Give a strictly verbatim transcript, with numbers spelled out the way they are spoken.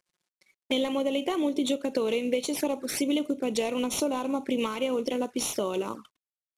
Nella modalità multigiocatore invece sarà possibile equipaggiare una sola arma primaria oltre alla pistola.